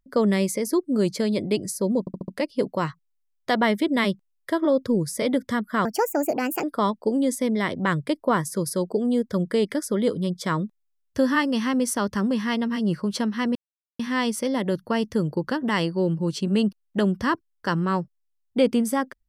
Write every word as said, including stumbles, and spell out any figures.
cầu này sẽ giúp người chơi nhận định số một cách hiệu quả. Tại bài viết này, các lô thủ sẽ được tham khảo chốt số dự đoán sẵn có cũng như xem lại bảng kết quả xổ số cũng như thống kê các số liệu nhanh chóng. Thứ hai ngày hai mươi sáu tháng mười hai năm hai nghìn không trăm hai mươi hai sẽ là đợt quay thưởng của các đài gồm Hồ Chí Minh, Đồng Tháp, Cà Mau. Để tìm ra